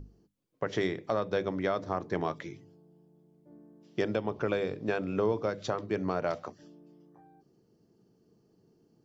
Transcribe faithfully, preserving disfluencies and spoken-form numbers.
പക്ഷേ അത് അദ്ദേഹം യാഥാർത്ഥ്യമാക്കി. എൻ്റെ മക്കളെ ഞാൻ ലോക ചാമ്പ്യന്മാരാക്കും.